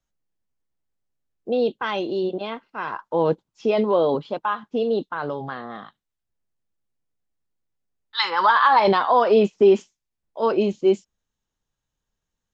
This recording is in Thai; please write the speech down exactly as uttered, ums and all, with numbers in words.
มีไปอีเนี่ยค่ะโอเชียนเวิลด์ใช่ปะที่มีปลาโลมาหรือว่าอะไรนะโอเอซิสโอเอซิส